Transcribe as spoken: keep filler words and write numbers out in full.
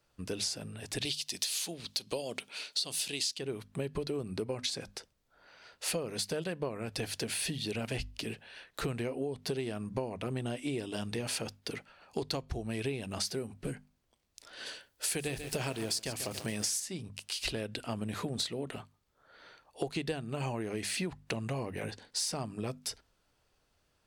händelsen, ett riktigt fotbad som friskade upp mig på ett underbart sätt. Föreställ dig bara att efter fyra veckor kunde jag återigen bada mina eländiga fötter och ta på mig rena strumpor. För detta hade jag skaffat mig en zinkklädd ammunitionslåda. Och i denna har jag i fjorton dagar samlat